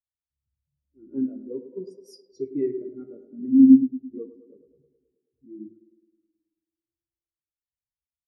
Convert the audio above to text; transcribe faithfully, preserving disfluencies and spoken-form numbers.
and under blog posts. So here you can have as many blog posts.